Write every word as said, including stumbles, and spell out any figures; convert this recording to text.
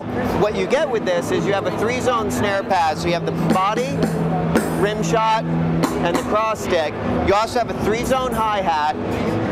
What you get with this is you have a three-zone snare pad. So you have the body, rim shot, and the cross stick. You also have a three-zone hi-hat.